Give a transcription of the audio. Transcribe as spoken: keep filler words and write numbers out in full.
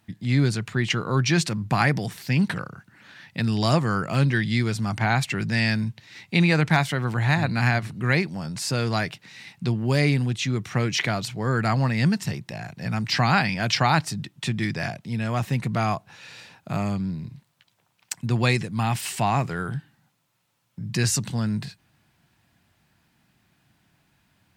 you as a preacher or just a Bible thinker and lover under you as my pastor than any other pastor I've ever had, and I have great ones. So, like, the way in which you approach God's Word, I want to imitate that, and I'm trying. I try to to do that. You know, I think about um, the way that my father disciplined